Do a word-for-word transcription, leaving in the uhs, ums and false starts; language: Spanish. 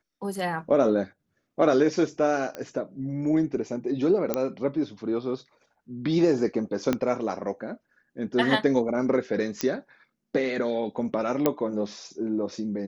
O sea, Órale, órale, eso está, está muy interesante. Yo la verdad, Rápidos y Furiosos, vi desde que empezó a entrar La Roca, entonces no ajá, tengo gran referencia, pero compararlo con los, los